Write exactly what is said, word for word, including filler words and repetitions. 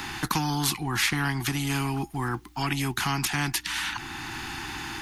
articles or sharing video or audio content.